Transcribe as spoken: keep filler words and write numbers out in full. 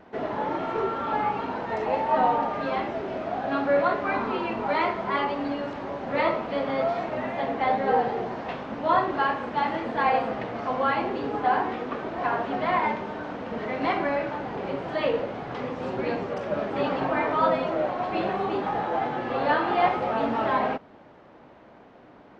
Number one forty, Brent Avenue, Brent Village, San Pedro. One box family-size Hawaiian pizza. Copy that. Remember, it's late. It's free. Thank you for calling Prince Pizza, the yummiest pizza.